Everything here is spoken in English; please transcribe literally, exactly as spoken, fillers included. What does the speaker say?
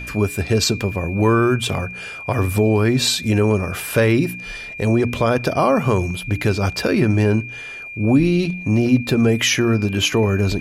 with the hyssop of our words, our our voice, you know, and our faith, and we apply it to our homes. Because I tell you, men, we need to make sure the destroyer doesn't